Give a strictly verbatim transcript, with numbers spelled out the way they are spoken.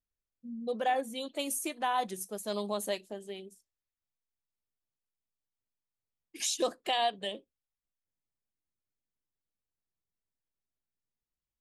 No Brasil tem cidades que você não consegue fazer isso. Chocada.